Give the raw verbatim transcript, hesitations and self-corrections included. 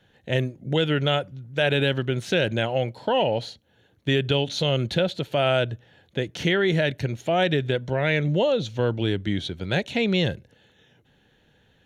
and whether or not that had ever been said. Now, on cross, the adult son testified that Carrie had confided that Brian was verbally abusive, and that came in.